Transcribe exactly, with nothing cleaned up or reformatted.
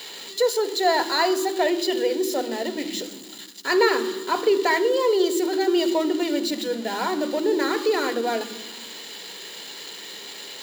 சுச்ச ஆயுசை கழிச்சிடுறேன்னு சொன்னார் பிக்ஷு. அண்ணா, அப்படி தனியாக நீ சிவகாமியை கொண்டு போய் வச்சுட்டு இருந்தா அந்த பொண்ணு நாட்டியம் ஆடுவாள்.